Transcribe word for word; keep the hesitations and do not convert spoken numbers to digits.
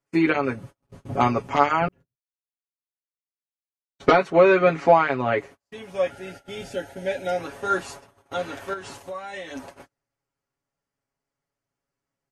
feet on the on the pond. Spence, what have they been flying like? Seems like these geese are committing on the first on the first fly in.